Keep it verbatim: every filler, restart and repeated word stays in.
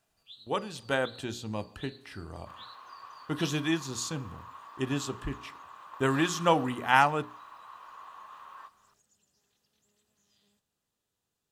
What is baptism a picture of? Because it is a symbol. It is a picture. There is no reality.